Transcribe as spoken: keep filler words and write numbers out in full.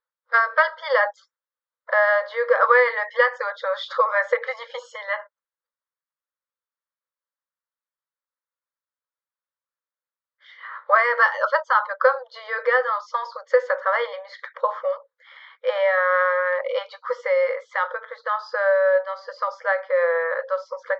Euh, pas le Pilates. Euh, du yoga. Ouais, le Pilates, c'est autre chose, je trouve. C'est plus difficile. Ouais, bah, en fait, c'est un peu comme du yoga dans le sens où, tu sais, ça travaille les muscles profonds. Et, euh, et du coup, c'est, c'est un peu plus dans ce, dans ce sens-là que, dans ce sens-là